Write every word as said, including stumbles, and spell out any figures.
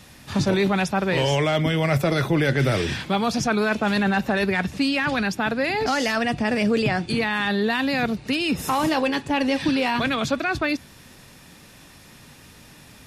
José Luis, buenas tardes. Hola, muy buenas tardes, Julia, ¿qué tal? Vamos a saludar también a Nazaret García, buenas tardes. Hola, buenas tardes, Julia. Y a Lale Ortiz. Hola, buenas tardes, Julia. Bueno, vosotras vais...